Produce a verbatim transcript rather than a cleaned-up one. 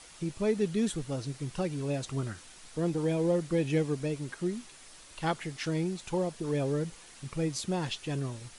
He played the deuce with us in Kentucky last winter, burned the railroad bridge over Bacon Creek, captured trains, tore up the railroad, and played smash generally.